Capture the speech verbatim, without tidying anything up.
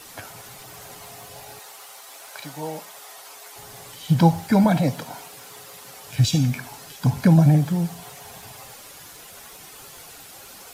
그리고 기독교만 해도, 개신교, 기독교만 해도